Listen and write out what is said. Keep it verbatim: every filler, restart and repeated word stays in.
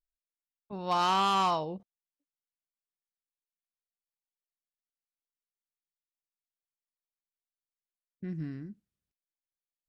Wow. Hı hı.